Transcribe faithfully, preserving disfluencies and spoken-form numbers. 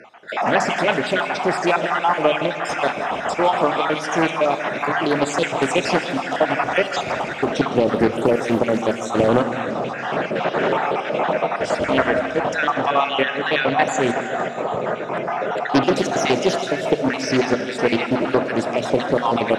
That's a clever change because the other one of the next stronger is to be in the same position on the pitch, which is a good question, but I'm just slower. Messi. You just see just just Messi is a very good look at his special shot on the